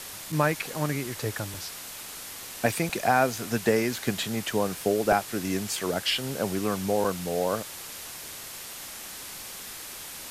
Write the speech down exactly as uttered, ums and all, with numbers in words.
Mike, I want to get your take on this. I think as the days continue to unfold after the insurrection and we learn more and more